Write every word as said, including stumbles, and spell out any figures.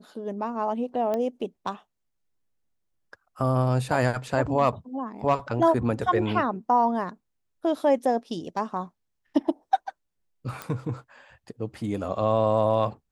คืนบ้างคะตอนที่แกลเลอรี่ปิดปะเออใช่ครับใช่เพราะว่าคนเท่าไหร่อะเพราะว่ากลางเราคืนมันจะเป็น คำถามตองอ่ะคือเคยเจอผีปะคะ เจอผีเหรอเออ